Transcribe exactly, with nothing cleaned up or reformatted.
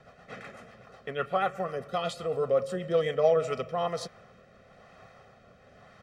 In their platform, they've costed over about three billion dollars worth of promises.